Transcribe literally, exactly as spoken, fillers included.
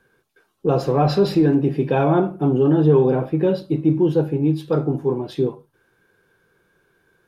Les races s'identificaven amb zones geogràfiques i tipus definits per conformació.